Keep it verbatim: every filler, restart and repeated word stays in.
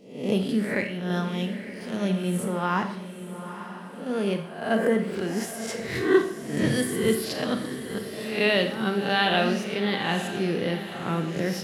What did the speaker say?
Thank you for emailing. It really means a lot. Really a, a good boost to the system. Good. I'm glad. I was gonna ask you if um, there's